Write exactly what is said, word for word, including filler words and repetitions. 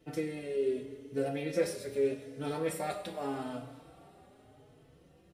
della mia vita, nel senso che non l'ho mai fatto, ma